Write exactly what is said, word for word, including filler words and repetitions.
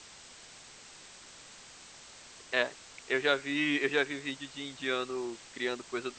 É, eu já vi, eu já vi vídeo de indiano criando coisa